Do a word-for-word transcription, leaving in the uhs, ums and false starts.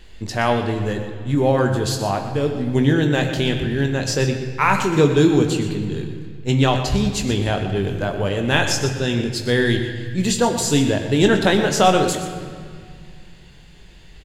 mentality that you are just like, when you're in that camp or you're in that setting, I can go do what you can do. And y'all teach me how to do it that way. And that's the thing that's very, you just don't see that. The entertainment side of it's